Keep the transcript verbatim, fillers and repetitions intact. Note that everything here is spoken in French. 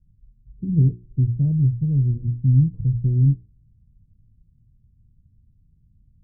Sous l'eau, ces sables favorisent une microfaune